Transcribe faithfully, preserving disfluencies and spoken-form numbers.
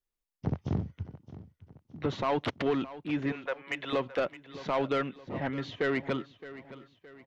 The South Pole is in the middle of the southern hemispherical